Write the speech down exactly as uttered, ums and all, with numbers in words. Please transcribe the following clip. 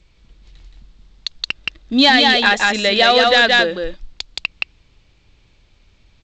míayi asi le yawo ɖagbe.